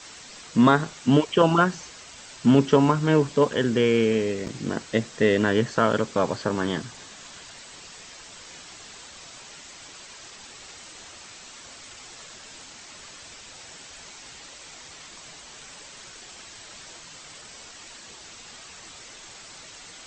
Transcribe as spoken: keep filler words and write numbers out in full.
Más, mucho más, mucho más me gustó el de na- este, nadie sabe lo que va a pasar mañana.